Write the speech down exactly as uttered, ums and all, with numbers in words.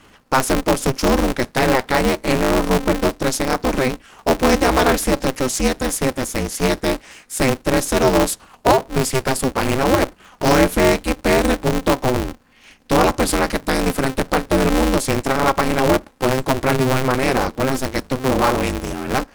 Pasen por su showroom que está en la calle Eleanor Rupert doscientos trece en Atorrey, o puedes llamar al siete ocho siete, siete seis siete, seis tres cero dos o visita su página web o f x p r punto com. Todas las personas que están en diferentes partes del mundo, si entran a la página web, pueden comprar de igual manera. Acuérdense que esto es global hoy en día, ¿verdad?